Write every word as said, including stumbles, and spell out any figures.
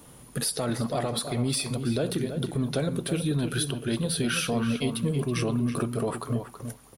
Представленном арабской миссией наблюдатели документально подтверждены преступления, совершенные этими вооруженными группировками.